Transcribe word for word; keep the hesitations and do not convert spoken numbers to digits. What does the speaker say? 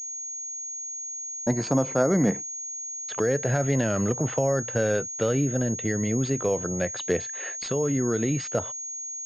Thank you so much for having me. It's great to have you now. I'm looking forward to diving into your music over the next bit. So you released a